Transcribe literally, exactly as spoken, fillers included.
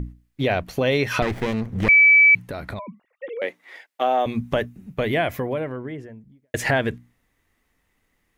yeah, play hyphen dot com. Anyway, um, but but yeah, for whatever reason, you guys have it